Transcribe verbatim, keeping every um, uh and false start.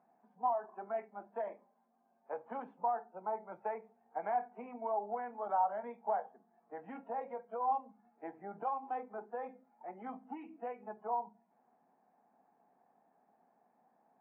smart to make mistakes. They're too smart to make mistakes, and that team will win without any question. If you take it to them, if you don't make mistakes, and you keep taking it to them,